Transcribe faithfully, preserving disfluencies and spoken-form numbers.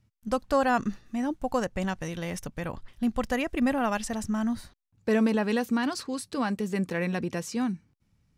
Doctora, me da un poco de pena pedirle esto, pero ¿le importaría primero lavarse las manos? Pero me lavé las manos justo antes de entrar en la habitación.